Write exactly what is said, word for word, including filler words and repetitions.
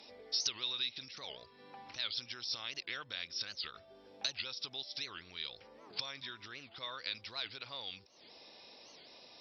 stability control, passenger side airbag sensor, adjustable steering wheel. Find your dream car and drive it home